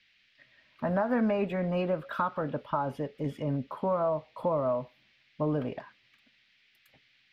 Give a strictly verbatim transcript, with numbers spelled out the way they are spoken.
Another major native copper deposit is in Coro Coro, Bolivia.